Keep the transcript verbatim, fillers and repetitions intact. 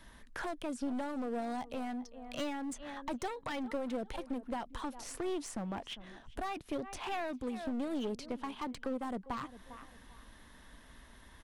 cook, as you know, Marilla, and, and I don't mind going to a picnic without puffed sleeves so much, but I'd feel terribly humiliated if I had to go without a bath.